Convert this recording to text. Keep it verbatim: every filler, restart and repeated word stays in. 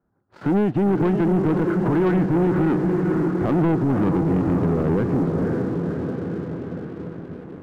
スニーキングポイントに到着。これよりスニーク。単動操作と聞いていたが怪しい。